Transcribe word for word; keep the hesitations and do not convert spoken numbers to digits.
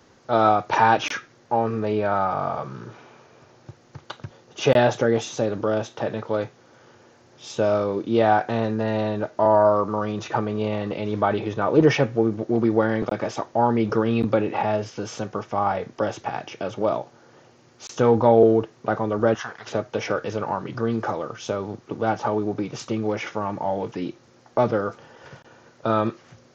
uh, patch on the um, chest, or I guess you say the breast, technically. So, yeah, and then our Marines coming in, anybody who's not leadership will, will be wearing, like, it's an army green, but it has the Semper Fi breast patch as well. Still gold, like on the red shirt, except the shirt is an army green color. So that's how we will be distinguished from all of the other um,